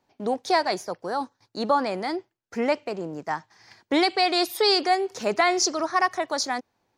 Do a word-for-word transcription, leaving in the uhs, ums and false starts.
노키아가 있었고요. 이번에는 블랙베리입니다. 블랙베리 수익은 계단식으로 하락할 것이라는